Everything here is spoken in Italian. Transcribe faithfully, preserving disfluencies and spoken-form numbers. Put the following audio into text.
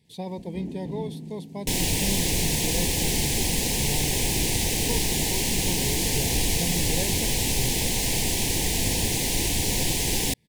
Sabato venti agosto, spazio siamo in diretta.